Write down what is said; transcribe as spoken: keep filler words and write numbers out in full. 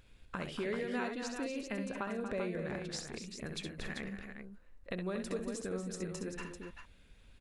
I hear your majesty, and I obey your majesty, answered Pang, and went with his gnomes into the